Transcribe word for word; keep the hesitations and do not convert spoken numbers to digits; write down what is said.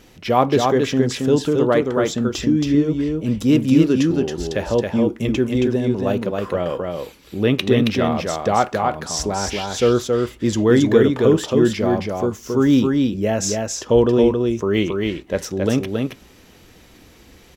Job descriptions filter the right person to you and give you the tools to help you interview them like a pro. LinkedIn Jobs dot com slash surf is where you go to post your job for free. Yes, yes, totally free. That's link.